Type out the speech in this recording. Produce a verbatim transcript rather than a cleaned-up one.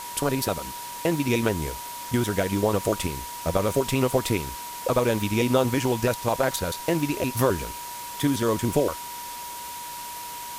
twenty-seven. NVDA menu. User Guide U one of fourteen. About a fourteen of fourteen. About NVDA Non-Visual Desktop Access, NVDA version two thousand twenty-four.